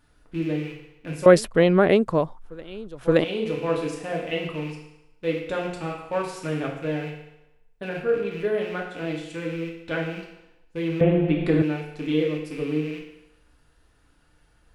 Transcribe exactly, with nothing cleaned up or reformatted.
And so I sprained my ankle. For the angel, for the angel horses have ankles. They don't talk horse slang up there. And it hurt me very much, I assure you, darling, though you may be good enough to be able to believe it.